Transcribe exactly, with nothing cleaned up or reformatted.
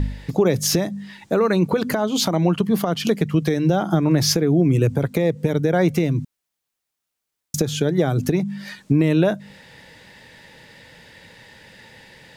sicurezze, e allora in quel caso sarà molto più facile che tu tenda a non essere umile, perché perderai tempo stesso e agli altri nel